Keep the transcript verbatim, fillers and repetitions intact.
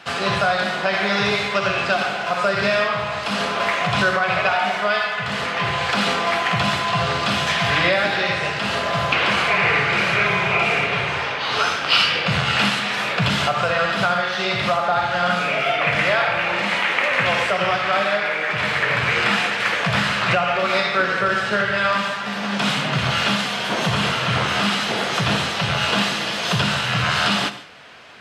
Inside, tight release, flip it upside down. Turn right back in front. Yeah, Jason. Upside down time machine, drop back down. Yeah. Little stumble like rider. Stop going in for his first turn now.